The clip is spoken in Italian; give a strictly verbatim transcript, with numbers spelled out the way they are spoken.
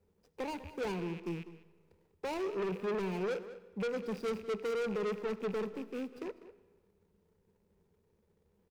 strazianti. Poi nel finale, dove ci si aspetterebbero i fuochi d'artificio,